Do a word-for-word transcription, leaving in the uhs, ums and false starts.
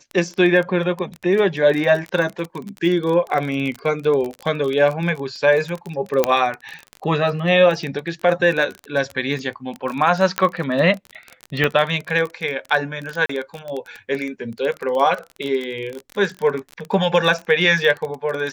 estoy de acuerdo contigo, yo haría el trato contigo. A mí cuando, cuando viajo me gusta eso, como probar cosas nuevas, siento que es parte de la, la experiencia, como por más asco que me dé, yo también creo que al menos haría como el intento de probar, eh, pues por, como por la experiencia, como por decir,